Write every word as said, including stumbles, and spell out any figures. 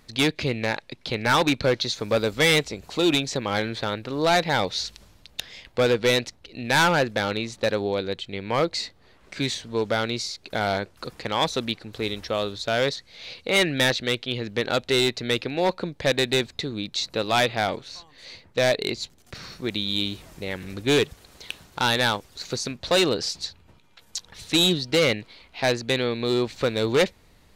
Gear can, can now be purchased from Brother Vance, including some items found at the lighthouse. Brother Vance now has bounties that award legendary marks. Crucible bounties uh, can also be completed in Trials of Osiris, and matchmaking has been updated to make it more competitive to reach the lighthouse. That is pretty damn good. Uh, now, for some playlists, Thieves' Den has been removed from the Rift